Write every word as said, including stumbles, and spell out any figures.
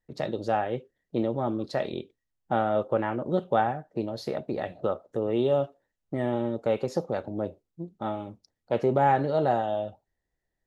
chạy đường dài ấy, thì nếu mà mình chạy uh, quần áo nó ướt quá thì nó sẽ bị ảnh hưởng tới uh, cái cái sức khỏe của mình. Uh, cái thứ ba nữa là